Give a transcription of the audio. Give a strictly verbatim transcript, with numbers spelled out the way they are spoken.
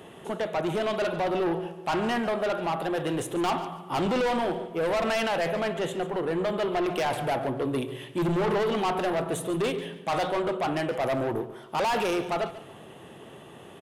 అంటే పదిహేను వందలకు బదులు పన్నెండు వందలకు మాత్రమే దీన్ని ఇస్తున్నాం. అందులోనూ ఎవరినైనా రికమెండ్ చేసినప్పుడు రెండు వందలు మళ్ళీ క్యాష్ బ్యాక్ ఉంటుంది. ఇది మూడు రోజులు మాత్రమే వర్తిస్తుంది, పదకొండు పన్నెండు పదమూడు. అలాగే పద